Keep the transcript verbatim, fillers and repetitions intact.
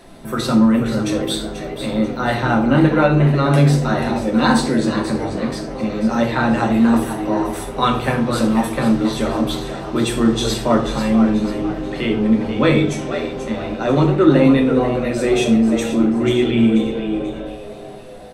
for summer internships. And I have an undergrad in economics, I have a master's in economics, and I had had enough of on-campus and off-campus jobs, which were just part-time and paid minimum wage. And I wanted to land in an organization which would really